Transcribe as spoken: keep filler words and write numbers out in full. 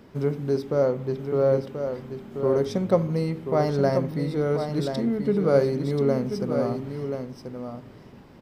Dispatch, Dispatch, production company, Fine Line Features, distributed by New Line Cinema.